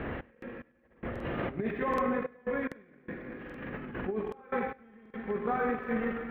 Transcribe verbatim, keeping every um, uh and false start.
Нічого не повинні. Позавісті від